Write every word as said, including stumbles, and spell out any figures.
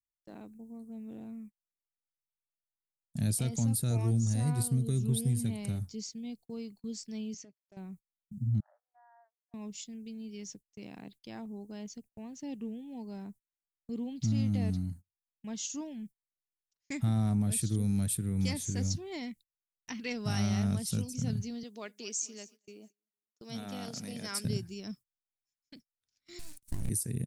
किताबों का कमरा। ऐसा कौन ऐसा सा कौन रूम सा है जिसमें कोई घुस नहीं रूम है सकता? जिसमें कोई घुस नहीं सकता? हम्म, ऑप्शन भी नहीं दे सकते यार, क्या होगा, ऐसा कौन सा रूम होगा? Room theatre. हम्म, मशरूम। हाँ, मशरूम। मशरूम मशरूम क्या मशरूम। सच में? अरे वाह यार, हाँ, मशरूम सच की में। सब्जी मुझे बहुत टेस्टी लगती है, तो मैंने क्या हाँ, उसका नहीं, ही नाम अच्छा दे है। दिया। ये सही है।